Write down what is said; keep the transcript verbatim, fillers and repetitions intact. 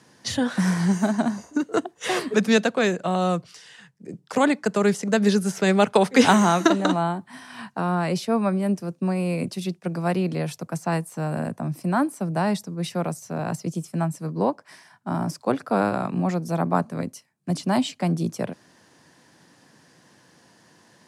Что? Это у меня такой кролик, который всегда бежит за своей морковкой. Ага, поняла. А, еще момент, вот мы чуть-чуть проговорили, что касается там, финансов, да, и чтобы еще раз осветить финансовый блок, а, сколько может зарабатывать начинающий кондитер?